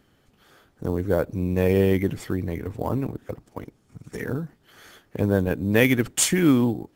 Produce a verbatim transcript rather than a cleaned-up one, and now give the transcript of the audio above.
And then we've got negative three, negative one, and we've got a point there. And then at negative two,